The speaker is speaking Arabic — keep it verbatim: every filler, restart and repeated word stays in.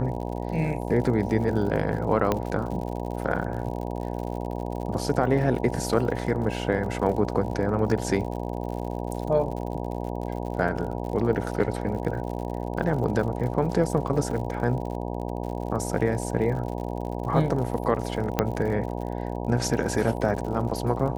مم. لقيته بيديني الورقة وبتاع. ف بصيت عليها لقيت السؤال الأخير مش مش موجود، كنت أنا موديل سي. اه فبقول له الاختيارات فين كده، قال لي يا عم قدامك ايه. فقمت أصلا مخلص الامتحان على السريع السريع، وحتى مم. ما فكرتش إن كنت نفس الأسئلة بتاعت اللي أنا مبصمجها